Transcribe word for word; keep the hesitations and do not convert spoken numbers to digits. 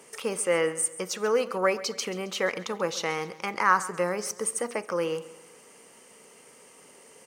cases, it's really great to tune into your intuition and ask very specifically,